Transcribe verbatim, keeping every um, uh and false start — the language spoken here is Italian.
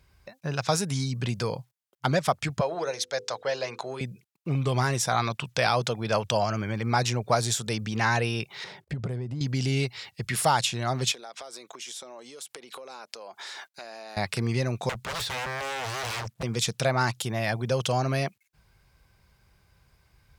la fase di ibrido a me fa più paura rispetto a quella in cui un domani saranno tutte auto a guida autonome, me le immagino quasi su dei binari più prevedibili e più facili, no? Invece la fase in cui ci sono io spericolato, eh, che mi viene un colpo di sonno, invece tre macchine a guida autonome,